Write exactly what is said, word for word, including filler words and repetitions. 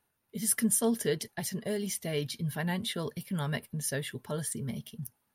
It has consulted at an early stage in financial, economic and social policy making.